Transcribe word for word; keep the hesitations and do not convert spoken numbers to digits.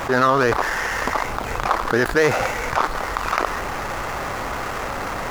you know, they, but if they,